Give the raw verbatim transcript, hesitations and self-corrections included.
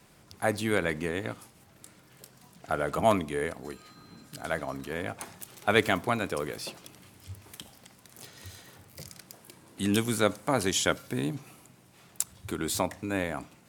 Adieu à la guerre, à la Grande Guerre, oui, à la Grande Guerre, avec un point d'interrogation. Il ne vous a pas échappé que le centenaire